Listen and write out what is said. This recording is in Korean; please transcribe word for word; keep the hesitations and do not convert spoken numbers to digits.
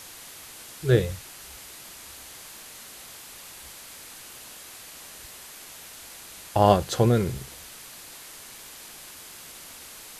네. 아, 저는